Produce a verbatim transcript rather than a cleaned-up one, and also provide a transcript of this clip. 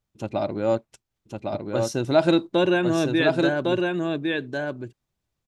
بتاعت العربيات بتاعت العربيات بس في الاخر اضطر يعني هو بس في يبيع الاخر الذهب اضطر يعني هو يبيع الذهب